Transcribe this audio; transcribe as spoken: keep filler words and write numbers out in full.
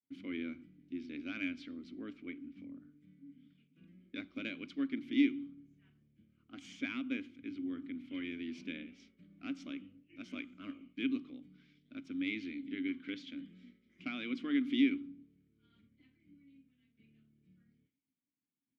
for you these days? That answer was worth waiting for. Yeah, Claudette, what's working for you? A Sabbath is working for you these days. That's like, that's like, I don't know, biblical. That's amazing. You're a good Christian. Kylie, what's working for you?